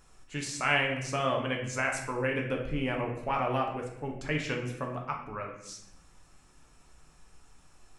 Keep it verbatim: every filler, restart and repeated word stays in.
She sang some and exasperated the piano quite a lot with quotations from the operas.